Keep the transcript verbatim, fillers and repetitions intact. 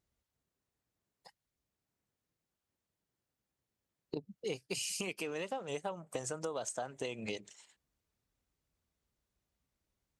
Es que, que me deja, me deja pensando bastante en el,